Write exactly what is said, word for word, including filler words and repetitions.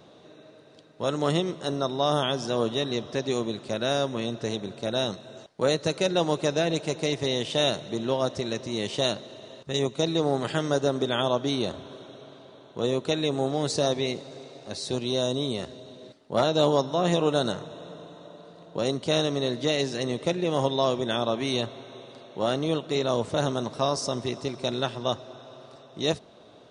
والمهم أن الله عز وجل يبتدئ بالكلام وينتهي بالكلام، ويتكلم كذلك كيف يشاء باللغة التي يشاء، فيكلم محمدا بالعربية ويكلم موسى بالسريانية، وهذا هو الظاهر لنا، وإن كان من الجائز أن يكلمه الله بالعربية وأن يلقي له فهما خاصا في تلك اللحظة يفهم